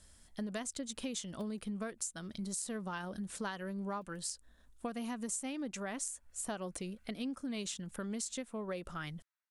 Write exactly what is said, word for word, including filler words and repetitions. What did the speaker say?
and the best education only converts them into servile and flattering robbers, for they have the same address, subtlety, and inclination for mischief or rapine.